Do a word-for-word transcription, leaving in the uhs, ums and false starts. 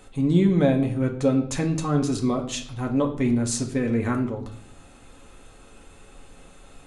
He knew men who had done ten times as much and had not been as severely handled.